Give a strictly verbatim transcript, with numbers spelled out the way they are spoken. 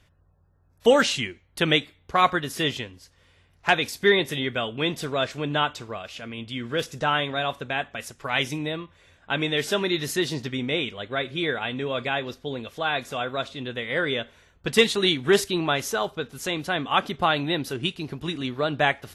force you to make proper decisions, have experience under your belt, when to rush, when not to rush. I mean, do you risk dying right off the bat by surprising them? I mean, there's so many decisions to be made. Like right here, I knew a guy was pulling a flag, so I rushed into their area, potentially risking myself, but at the same time occupying them so he can completely run back the